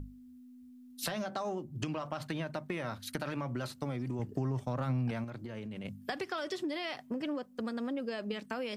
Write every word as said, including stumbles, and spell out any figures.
Saya nggak tahu jumlah pastinya, tapi ya sekitar lima belas atau maybe dua puluh orang yang ngerjain ini. Tapi kalau itu sebenarnya mungkin buat teman-teman juga biar tahu ya,